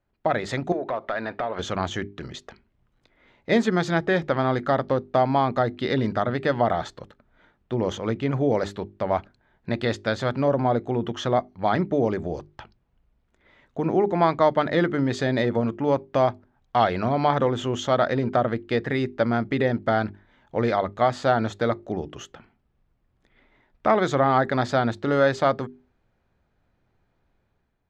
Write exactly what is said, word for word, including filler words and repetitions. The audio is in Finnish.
parisen kuukautta ennen talvisodan syttymistä. Ensimmäisenä tehtävänä oli kartoittaa maan kaikki elintarvikevarastot. Tulos olikin huolestuttava. Ne kestäisivät normaalikulutuksella vain puoli vuotta. Kun ulkomaankaupan elpymiseen ei voinut luottaa, ainoa mahdollisuus saada elintarvikkeet riittämään pidempään oli alkaa säännöstellä kulutusta. Talvisodan aikana säännöstelyä ei saatu